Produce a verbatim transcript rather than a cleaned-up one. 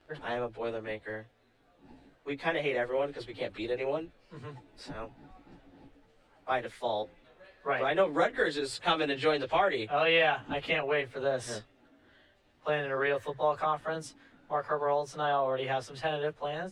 I am a Boilermaker. We kind of hate everyone because we can't beat anyone. Mm-hmm. So, by default. Right. But I know Rutgers is coming to join the party. Oh, yeah. I can't wait for this. Yeah. Playing in a real football conference. Mark Herberholz and I already have some tentative plans.